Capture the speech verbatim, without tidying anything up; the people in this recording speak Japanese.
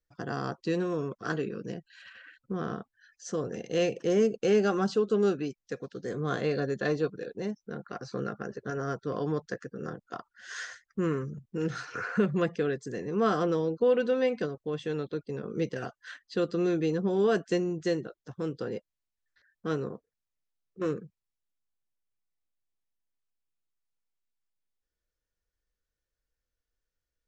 からっていうのもあるよね。まあ、そうね。え、え、映画、まあ、ショートムービーってことで、まあ、映画で大丈夫だよね。なんか、そんな感じかなとは思ったけど、なんか、うん。うんまあ、強烈でね。まあ、あの、ゴールド免許の講習の時の見たショートムービーの方は全然だった。本当に。あの、うん。